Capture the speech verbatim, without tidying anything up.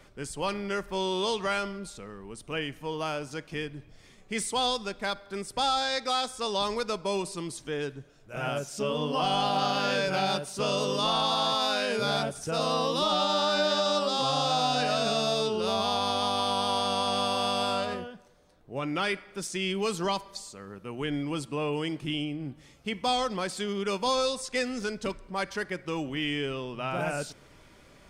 This wonderful old ram, sir, was playful as a kid. He swallowed the captain's spyglass along with the bosun's fid. That's a lie, that's a lie, that's a lie, a lie, a lie. One night the sea was rough, sir, the wind was blowing keen. He borrowed my suit of oilskins and took my trick at the wheel. That's...